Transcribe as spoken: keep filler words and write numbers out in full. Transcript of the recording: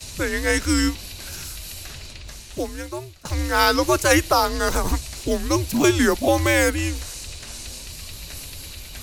แต่ยังไงคือผมยังต้องทำงานแล้วก็ใช้ตังค์นะครับผมต้องช่วยเหลือพ่อแม่ที่